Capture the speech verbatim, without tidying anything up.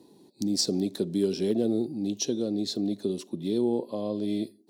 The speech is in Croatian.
nisam nikad bio željan ničega, nisam nikad oskudijevao, ali